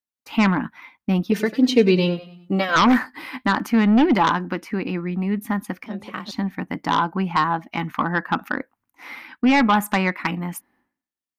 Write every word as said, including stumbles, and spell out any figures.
Tamara, thank you for contributing now, not to a new dog, but to a renewed sense of compassion for the dog we have and for her comfort. We are blessed by your kindness.